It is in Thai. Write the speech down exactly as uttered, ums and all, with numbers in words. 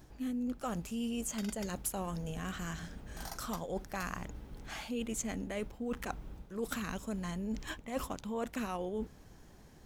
งั้นก่อนที่ฉันจะรับซองเนี้ยค่ะขอโอกาสให้ดิฉันได้พูดกับลูกค้าคนนั้นได้ขอโทษเขา